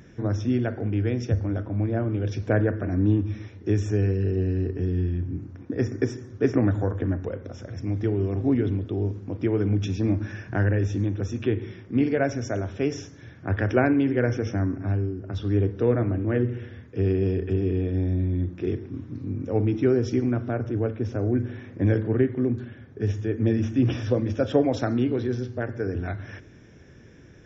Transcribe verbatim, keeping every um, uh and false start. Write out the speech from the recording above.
Así la convivencia con la comunidad universitaria para mí es, eh, eh, es, es, es lo mejor que me puede pasar, es motivo de orgullo, es motivo, motivo de muchísimo agradecimiento. Así que mil gracias a la F E S Acatlán, mil gracias a, a, a su director, a Manuel, eh, eh, que omitió decir una parte igual que Saúl en el currículum, este, me distingue su amistad, somos amigos y eso es parte de la...